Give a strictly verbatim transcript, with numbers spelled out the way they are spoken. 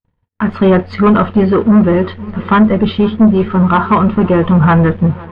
Als Reaktion auf diese Umwelt erfand er Geschichten, die von Rache und Vergeltung handelten.